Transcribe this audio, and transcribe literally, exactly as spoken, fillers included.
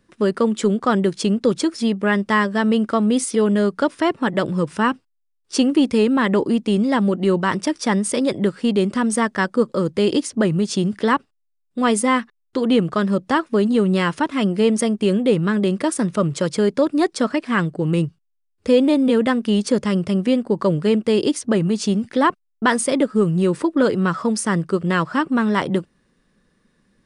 với công chúng còn được chính tổ chức Gibraltar Gaming Commissioner cấp phép hoạt động hợp pháp. Chính vì thế mà độ uy tín là một điều bạn chắc chắn sẽ nhận được khi đến tham gia cá cược ở T X bảy mươi chín Club. Ngoài ra, tụ điểm còn hợp tác với nhiều nhà phát hành game danh tiếng để mang đến các sản phẩm trò chơi tốt nhất cho khách hàng của mình. Thế nên nếu đăng ký trở thành thành viên của cổng game T X bảy mươi chín Club, bạn sẽ được hưởng nhiều phúc lợi mà không sàn cược nào khác mang lại được.